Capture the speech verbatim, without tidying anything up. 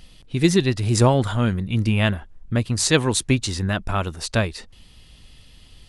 He visited his old home in Indiana, making several speeches in that part of the state.